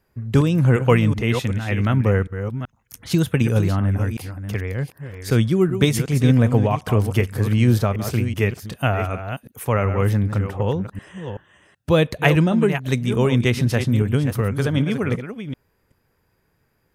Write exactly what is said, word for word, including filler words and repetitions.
doing her orientation, I remember she was pretty early on in her career. So you were basically doing like a walkthrough of Git, because we used obviously Git uh, for our version control. But I remember like the orientation session you were doing for her, because I mean, we were like